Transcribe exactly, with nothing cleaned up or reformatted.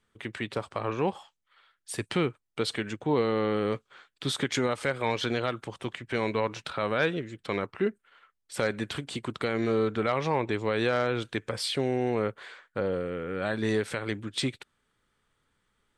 occupe huit heures par jour, c'est peu. Parce que du coup, euh, tout ce que tu vas faire en général pour t'occuper en dehors du travail, vu que t'en as plus, ça va être des trucs qui coûtent quand même euh, de l'argent, des voyages, des passions, euh, euh, aller faire les boutiques.